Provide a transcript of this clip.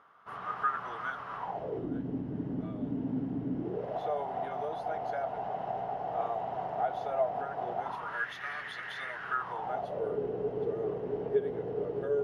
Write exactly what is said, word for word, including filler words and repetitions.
a critical event. Um, so, you know, those things happen. Um, I've set off critical events for hard stops. I've set off critical events for uh, hitting a, a curb.